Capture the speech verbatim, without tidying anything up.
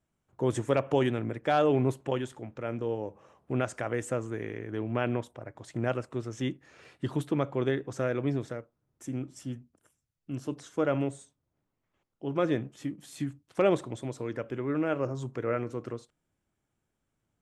como si fuera pollo en el mercado, unos pollos comprando unas cabezas de, de humanos para cocinar las cosas así. Y justo me acordé, o sea, de lo mismo, o sea, si, si nosotros fuéramos, o más bien, si, si fuéramos como somos ahorita, pero hubiera una raza superior a nosotros,